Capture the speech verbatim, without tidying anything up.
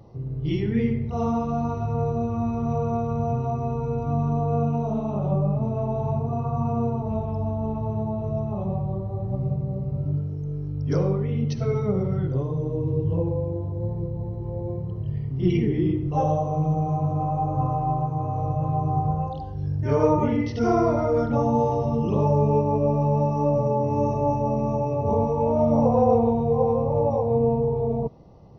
He replied, Your eternal Lord. He replied, Your eternal